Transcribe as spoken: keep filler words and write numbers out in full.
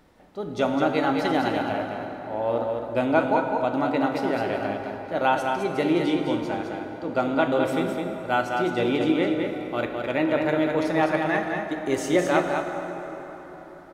तो जमुना के नाम से जाना जाता है और गंगा को पद्मा के नाम से जाना जाता है। तो राष्ट्रीय जलीय जीव कौन सा है? तो गंगा डॉल्फिन राष्ट्रीय जलीय जीव है। और करंट अफेयर में क्वेश्चन याद रखना है कि एशिया का